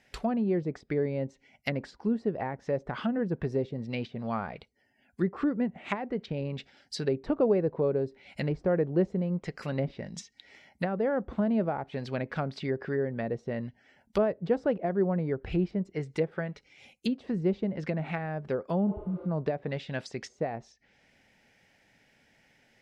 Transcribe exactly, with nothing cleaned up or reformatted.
twenty years experience, and exclusive access to hundreds of positions nationwide. Recruitment had to change, so they took away the quotas and they started listening to clinicians. Now, there are plenty of options when it comes to your career in medicine, but just like every one of your patients is different, each physician is going to have their own personal definition of success.